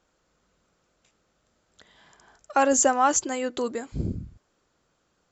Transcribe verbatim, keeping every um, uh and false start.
арзамас на ютубе